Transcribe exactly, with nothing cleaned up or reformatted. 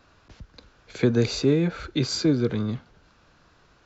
федосеев из сызрани